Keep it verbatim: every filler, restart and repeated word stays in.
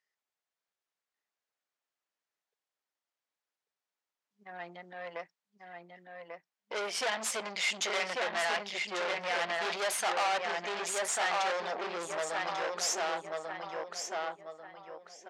Aynen öyle, aynen öyle. Eee, ş yani senin düşüncelerini de merak ediyorum yani. Bir yasa adil değilse sence ona uyulmalı mı yoksa?